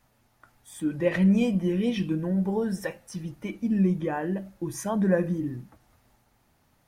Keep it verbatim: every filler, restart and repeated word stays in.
Ce dernier dirige de nombreuses activités illégales au sein de la ville.